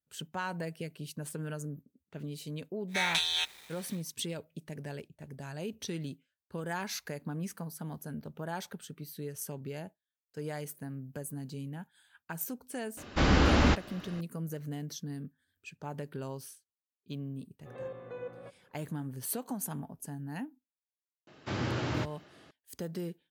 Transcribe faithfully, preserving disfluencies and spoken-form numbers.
przypadek jakiś, następnym razem pewnie się nie uda, los mi sprzyjał i tak dalej, i tak dalej. Czyli porażkę, jak mam niską samoocenę, to porażkę przypisuję sobie, to ja jestem beznadziejna, a sukces takim czynnikom zewnętrznym, przypadek, los, inni i tak dalej. A jak mam wysoką samoocenę, to wtedy